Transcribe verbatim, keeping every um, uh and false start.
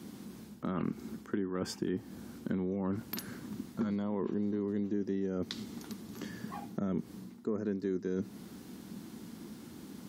um, pretty rusty and worn. And now what we're going to do, we're going to do the, uh, um, go ahead and do the